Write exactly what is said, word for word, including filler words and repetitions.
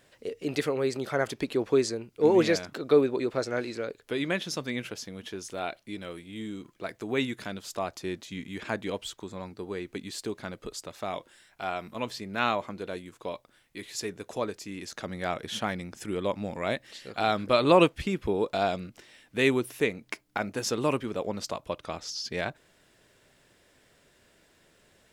in different ways, and you kind of have to pick your poison, or yeah. just go with what your personality is like. But you mentioned something interesting, which is that, you know, you, like the way you kind of started, you, you had your obstacles along the way, but you still kind of put stuff out. Um, and obviously now, alhamdulillah, you've got, you could say the quality is coming out, is shining through a lot more, right? Um, but a lot of people, um, they would think, and there's a lot of people that want to start podcasts, yeah?